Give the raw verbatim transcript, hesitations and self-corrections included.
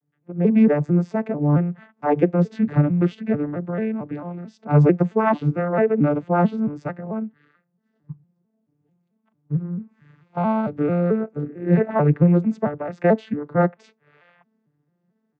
Maybe that's in the second one. I get those two kind of mushed together in my brain, I'll be honest. I was like, the Flash is there, right? But no, the Flash is in the second one. Mm-hmm. Uh, the, the Harley Quinn was inspired by a sketch, you were correct.